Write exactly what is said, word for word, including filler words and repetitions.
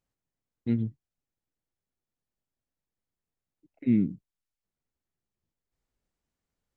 Hı hı. Hı.